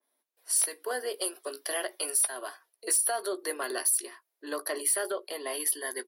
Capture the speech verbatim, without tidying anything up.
Se puede encontrar en Sabah, estado de Malasia, localizado en la isla de